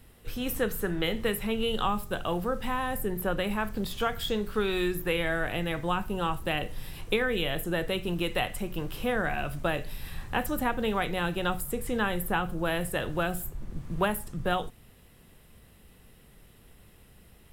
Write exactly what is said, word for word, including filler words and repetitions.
piece of cement that's hanging off the overpass, and so they have construction crews there and they're blocking off that area so that they can get that taken care of. But that's what's happening right now, again, off sixty-nine Southwest at West West Belt